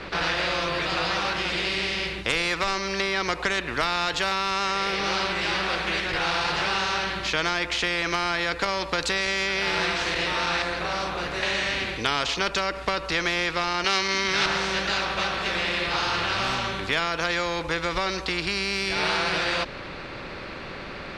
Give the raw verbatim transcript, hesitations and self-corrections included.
Evam Niyamakrid Rajan Shanai Kshemaya Kalpate Nashnatak Patyamevanam Vyadhayo Bhivavantihi